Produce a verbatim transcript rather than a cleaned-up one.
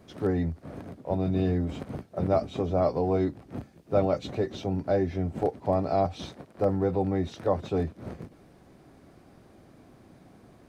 scream on the news, and that's us out the loop. Then let's kick some Asian Foot Clan ass, then riddle me Scotty.